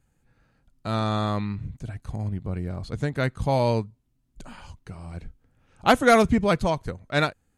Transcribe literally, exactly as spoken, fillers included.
Um, did I call anybody else? I think I called. Oh God, I forgot all the people I talked to, and I